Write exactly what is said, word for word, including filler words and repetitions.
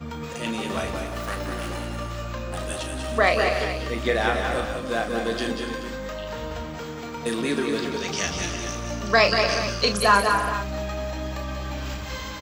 any like religion. Right. right. They get out of that religion. They leave the religion, but they can't leave it. Right. Right. Exactly.